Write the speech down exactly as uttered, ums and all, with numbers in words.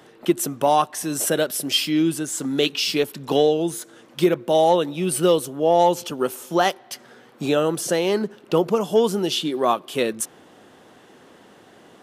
get some boxes, set up some shoes as some makeshift goals, get a ball and use those walls to reflect. You know what I'm saying? Don't put holes in the sheetrock, kids.